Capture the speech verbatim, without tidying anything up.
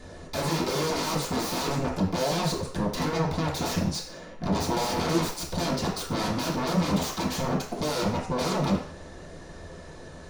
Every alehouse was filled with the bars of continual partitions, and with mine host's politics were a never-ending description which quarrelled with no one.